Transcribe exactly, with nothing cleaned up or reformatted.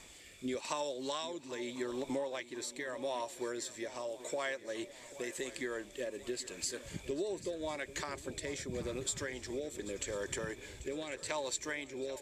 and you howl loudly, you're more likely to scare them off, whereas if you howl quietly, they think you're at a distance. The wolves don't want a confrontation with a strange wolf in their territory. They want to tell a strange wolf